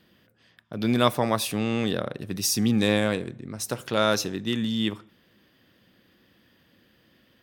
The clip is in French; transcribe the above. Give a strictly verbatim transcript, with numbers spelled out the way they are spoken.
à donner l'information. Il y, a, il y avait des séminaires, il y avait des masterclass, il y avait des livres.